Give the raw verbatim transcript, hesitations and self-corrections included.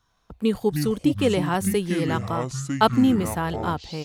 اپنی خوبصورتی کے لحاظ سے یہ علاقہ اپنی مثال آپ ہے ۔